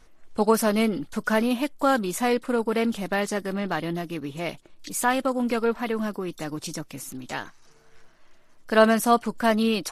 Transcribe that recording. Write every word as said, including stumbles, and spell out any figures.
보고서는 북한이 핵과 미사일 프로그램 개발 자금을 마련하기 위해 사이버 공격을 활용하고 있다고 지적했습니다. 그러면서 북한이